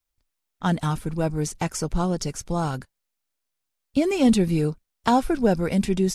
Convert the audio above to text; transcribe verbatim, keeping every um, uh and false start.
on Alfred Weber's Exopolitics blog. In the interview, Alfred Weber introduced